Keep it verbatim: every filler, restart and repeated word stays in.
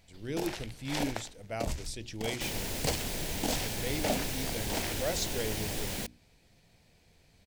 is really confused about the situation and maybe even frustrated with